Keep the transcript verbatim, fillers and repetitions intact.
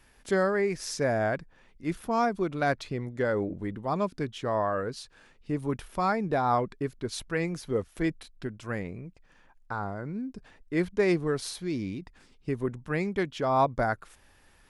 Jerry said if I would let him go with one of the jars, he would find out if the springs were fit to drink, and if they were sweet, he would bring the jar back.